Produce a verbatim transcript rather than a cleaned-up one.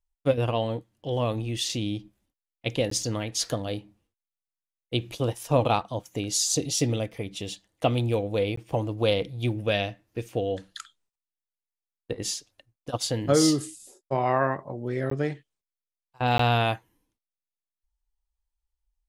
further along, along you see against the night sky a plethora of these similar creatures coming your way from the where you were before. There's dozens. How far away are they? Uh,